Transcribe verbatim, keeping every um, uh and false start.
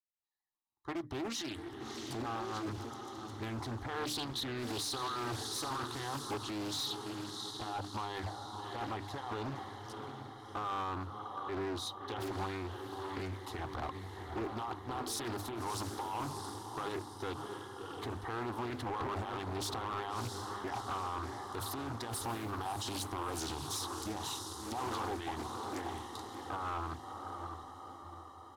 pretty bougie um, in comparison to the summer summer camp, which is at my at my cabin. Um, it is definitely a camp out. It, not not to say the food wasn't bomb, but it, the comparatively to what we're having this time around, yeah. um, the food definitely matches the residents. Yes, that was what I mean. Yeah. Um,